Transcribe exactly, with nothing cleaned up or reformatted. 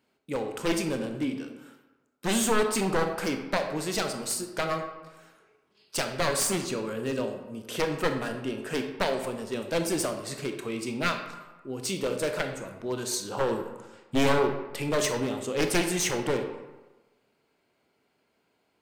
有推进的能力的，不是说进攻可以爆，不是像什么是刚刚讲到四九人那种你天分满点可以爆分的这种，但至少你是可以推进。那我记得在看转播的时候，也有听到球迷讲说，哎，这支球队